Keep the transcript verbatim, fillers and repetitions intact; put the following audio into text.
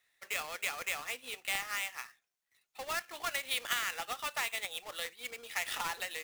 เดี๋ยวเดี๋ยวเดี๋ยวให้ทีมแก้ให้ค่ะเพราะว่าทุกคนในทีมอ่านแล้วก็เข้าใจกันอย่างนี้หมดเลยพี่ไม่มีใครค้านอะไรเลย